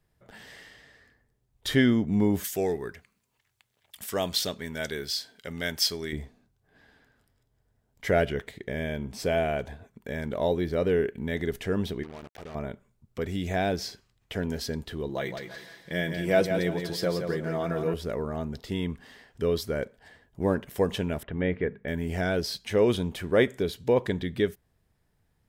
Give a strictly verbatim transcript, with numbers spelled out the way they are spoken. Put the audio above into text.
to move forward from something that is immensely tragic and sad and all these other negative terms that we want to put on it. But he has turned this into a light, light. And, and he has, he has been, able, been able to celebrate, celebrate and honor, honor those that were on the team, those that weren't fortunate enough to make it. And he has chosen to write this book and to give